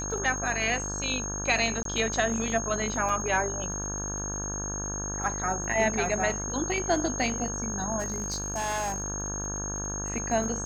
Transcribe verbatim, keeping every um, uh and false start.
tu me aparece querendo que eu te ajude a planejar uma viagem a casa. É, amiga, casar. Mas não tem tanto tempo assim, não. A gente tá ficando